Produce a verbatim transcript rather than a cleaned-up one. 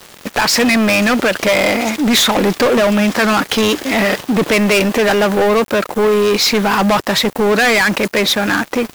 tasse nemmeno, perché di solito le aumentano a chi è dipendente dal lavoro, per cui si va a botta sicura, e anche ai pensionati.